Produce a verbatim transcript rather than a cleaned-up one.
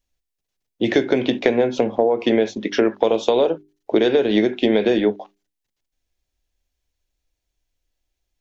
Ике көн киткәннән соң һава көймәсен тикшереп карасалар, күрәләр, егет көймәдә юк.